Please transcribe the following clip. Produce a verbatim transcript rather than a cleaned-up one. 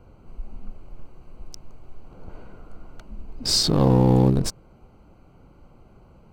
So let's